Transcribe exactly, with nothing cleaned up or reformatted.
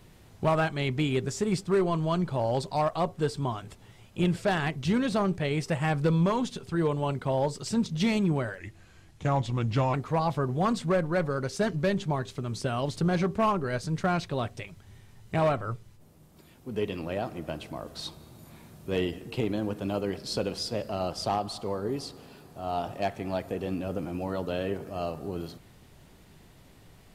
While that may be, the city's three one one calls are up this month. In fact, June is on pace to have the most three one one calls since January. Councilman John Crawford wants Red River to set benchmarks for themselves to measure progress in trash collecting. However, well, they didn't lay out any benchmarks. They came in with another set of uh, sob stories, uh, acting like they didn't know that Memorial Day uh, was